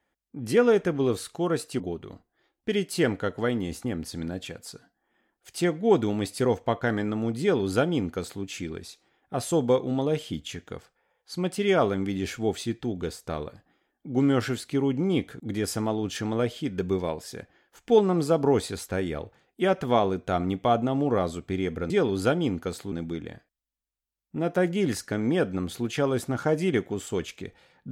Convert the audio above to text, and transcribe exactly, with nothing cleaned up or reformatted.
Дело это было в скорости году, перед тем, как войне с немцами начаться. В те годы у мастеров по каменному делу заминка случилась, особо у малахитчиков. С материалом, видишь, вовсе туго стало. Гумешевский рудник, где самолучший малахит добывался, в полном забросе стоял, и отвалы там не по одному разу перебраны. Делу заминка слуны были. На Тагильском медном случалось находили кусочки,